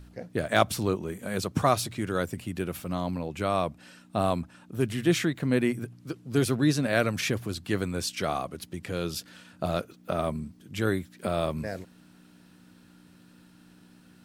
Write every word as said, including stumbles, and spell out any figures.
Okay. Yeah, absolutely. As a prosecutor, I think he did a phenomenal job. Um, the Judiciary Committee, th- th- there's a reason Adam Schiff was given this job. It's because uh, um, Jerry um,